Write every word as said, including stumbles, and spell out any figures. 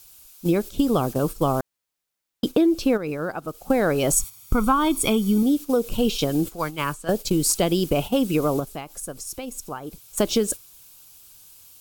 near Key Largo, Florida. The interior of Aquarius provides a unique location for NASA to study behavioral effects of spaceflight, such as